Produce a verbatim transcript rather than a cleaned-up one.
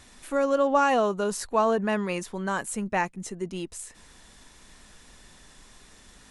For a little while, those squalid memories will not sink back into the deeps.